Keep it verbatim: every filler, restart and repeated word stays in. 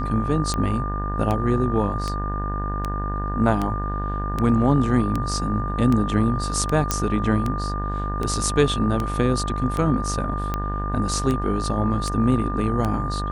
convinced me that I really was. Now, when one dreams, and in the dream suspects that he dreams, the suspicion never fails to confirm itself, and the sleeper is almost immediately aroused.